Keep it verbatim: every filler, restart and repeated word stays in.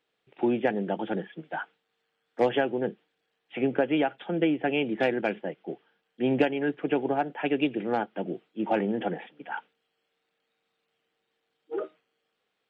보이지 않는다고 전했습니다. 러시아군은 지금까지 약 천 대 이상의 미사일을 발사했고 민간인을 표적으로 한 타격이 늘어났다고 이 관리는 전했습니다.